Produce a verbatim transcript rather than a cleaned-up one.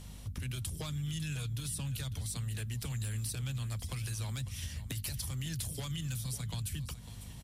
Plus de trois mille deux cents cas pour cent mille habitants il y a une semaine. On approche désormais les quatre mille, trois mille neuf cent cinquante-huit